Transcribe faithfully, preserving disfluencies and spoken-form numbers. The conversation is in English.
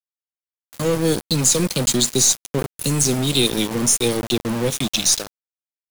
However, in some countries this support ends immediately once they are given refugee status.